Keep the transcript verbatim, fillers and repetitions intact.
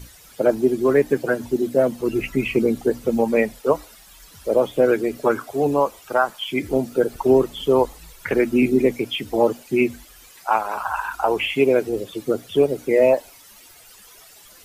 tra virgolette tranquillità un po' difficile in questo momento, però serve che qualcuno tracci un percorso credibile che ci porti a, a uscire da questa situazione che è